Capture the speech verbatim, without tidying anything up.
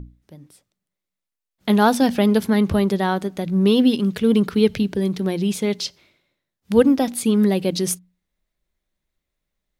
happens. And also a friend of mine pointed out that, that maybe including queer people into my research, wouldn't that seem like a just